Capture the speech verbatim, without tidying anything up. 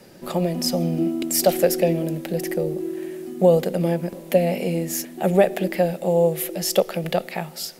Comments on stuff that's going on in the political world at the moment. There is a replica of a Stockholm duck house